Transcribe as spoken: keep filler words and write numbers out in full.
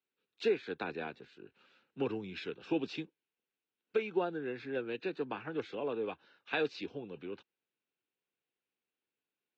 这是大家就是莫衷一是的，说不清。悲观的人士认为这就马上就折了，对吧？还有起哄的，比如